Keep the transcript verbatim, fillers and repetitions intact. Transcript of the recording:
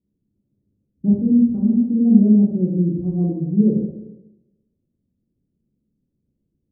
Nachdem Frank viele Monate wie paralysiert